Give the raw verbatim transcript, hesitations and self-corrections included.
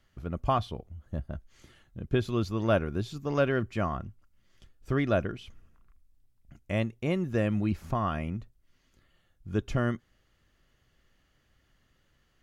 of an apostle. An epistle is the letter. This is the letter of John. Three letters. And in them we find the term